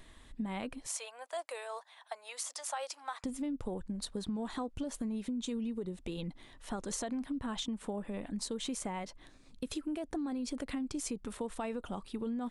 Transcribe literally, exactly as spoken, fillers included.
Meg, seeing that the girl, unused to deciding matters of importance, was more helpless than even Julie would have been, felt a sudden compassion for her, and so she said, "If you can get the money to the county seat before five o'clock, you will not